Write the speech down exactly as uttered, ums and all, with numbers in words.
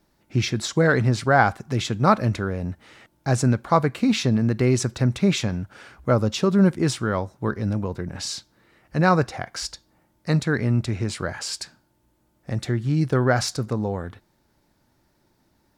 He should swear in his wrath they should not enter in, as in the provocation in the days of temptation, while the children of Israel were in the wilderness. And now the text, enter into his rest. Enter ye the rest of the Lord.